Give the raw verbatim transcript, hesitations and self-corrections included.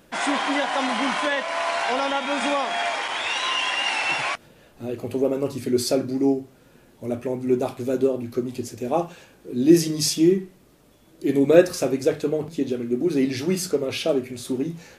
Soutenir comme vous le faites, on en a besoin. Et quand on voit maintenant qu'il fait le sale boulot, en l'appelant le Dark Vador du comique, et cetera, les initiés et nos maîtres savent exactement qui est Jamel Debbouze et ils jouissent comme un chat avec une souris